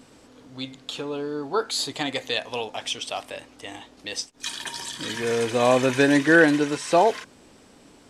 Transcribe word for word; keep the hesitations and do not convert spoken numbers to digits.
weed killer works. So you kind of get that little extra stuff that Dana missed. Here goes all the vinegar into the salt.